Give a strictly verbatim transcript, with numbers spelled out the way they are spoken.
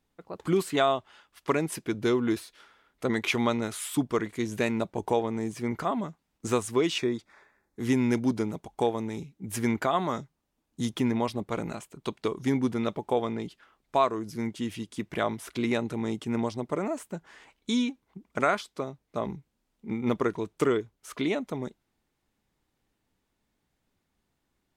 Плюс я, в принципі, дивлюсь, там, якщо в мене супер якийсь день напакований дзвінками, зазвичай він не буде напакований дзвінками, які не можна перенести. Тобто він буде напакований парою дзвінків, які прям з клієнтами, які не можна перенести, і решта, там, наприклад, три з клієнтами.